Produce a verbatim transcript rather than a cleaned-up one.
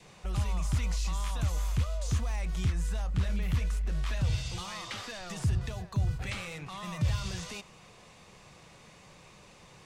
Those eighty-six yourself. Swaggy is up, let me fix the belt. Uh, this a Doko band, and the diamonds they